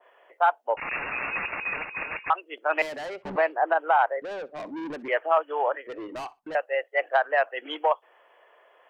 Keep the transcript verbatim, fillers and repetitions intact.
ซัดบ่ฟังสิทางแน่ได้แม่นอันนั้นล่ะได้เด้อเพราะมีระเบียบเฮาอยู่อันนี้ก็ดีเนาะแล้วแต่แจ้งกันแล้วแต่มีบ่